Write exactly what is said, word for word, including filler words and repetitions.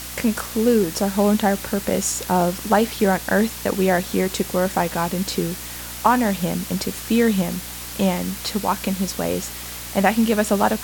concludes our whole entire purpose of life here on earth, that we are here to glorify God and to honor him and to fear him and to walk in his ways. And that can give us a lot of